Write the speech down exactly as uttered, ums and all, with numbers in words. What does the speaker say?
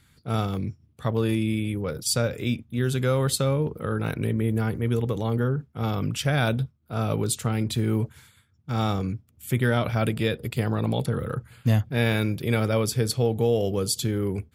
um, probably what eight years ago or so, or not, maybe not, maybe a little bit longer. Um, Chad uh, was trying to um, figure out how to get a camera on a multi-rotor. Yeah, and you know that was his whole goal, was to